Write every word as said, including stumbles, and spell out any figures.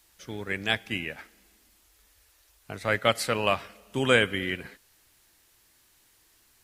suuri näkijä. Hän sai katsella tuleviin